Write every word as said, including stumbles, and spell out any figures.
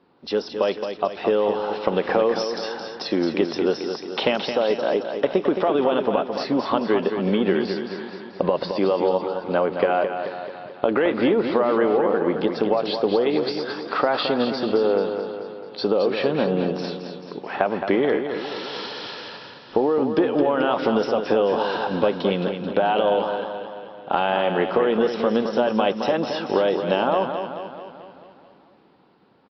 Just biked uphill from the coast to get to this campsite. I, I think we probably went up about two hundred meters above sea level. Now we've got a great view for our reward. We get to watch the waves crashing into the, to the ocean and have a beer. But we're a bit worn out from this uphill biking battle. I'm recording this from inside my tent right now.